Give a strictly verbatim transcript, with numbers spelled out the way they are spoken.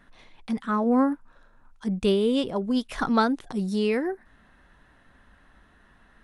an hour, a day, a week, a month, a year?